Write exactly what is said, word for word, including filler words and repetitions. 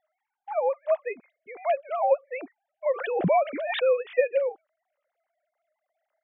Nothing. You might know nothing. Or so hard you know.